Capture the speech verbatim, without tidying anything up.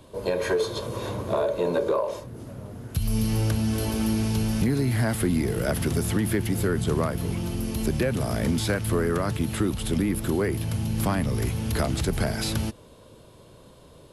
interest uh, in the Gulf. Nearly half a year after the three fifty-third's arrival, the deadline set for Iraqi troops to leave Kuwait finally comes to pass.